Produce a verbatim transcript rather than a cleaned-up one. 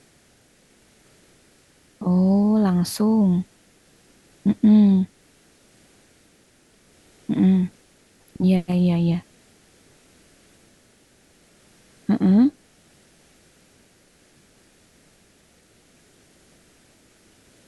Oh, langsung. Mm-mm. Mm-mm. Iya, iya, iya. Mm-mm.